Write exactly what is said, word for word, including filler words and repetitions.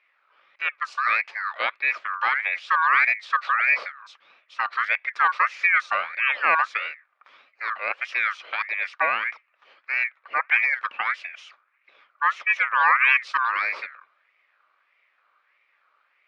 In the cycle of different bodies and situations, such as individual suicide and healthy, and officers handing his mind, and helping in the crisis, rescue and isolation.